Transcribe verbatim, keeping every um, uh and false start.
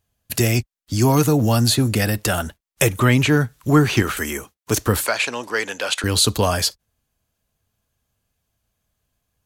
Day, you're the ones who get it done. At Grainger, we're here for you with professional-grade industrial supplies.